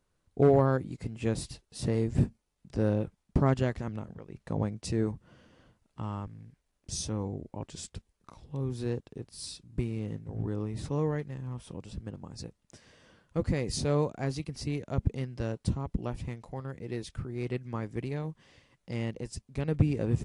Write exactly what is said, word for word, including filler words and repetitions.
or you can just save the project. I'm not really going to, um, so I'll just close it. It's being really slow right now, so I'll just minimize it. Okay, so as you can see up in the top left hand corner, it is created my video, and it's gonna be a